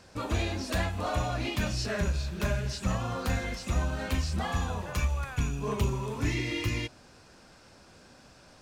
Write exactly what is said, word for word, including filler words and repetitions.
The winds that blow, he just says, let it snow, let it snow, let it snow.